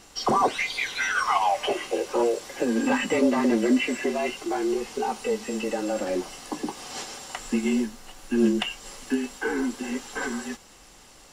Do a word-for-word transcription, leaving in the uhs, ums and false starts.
Sag denn deine Wünsche, vielleicht beim nächsten Update sind die dann da drin.